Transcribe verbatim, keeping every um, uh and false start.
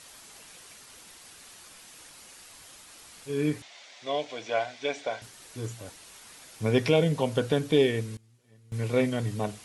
Sí, no, pues ya, ya está, ya está. Me declaro incompetente en, en el reino animal.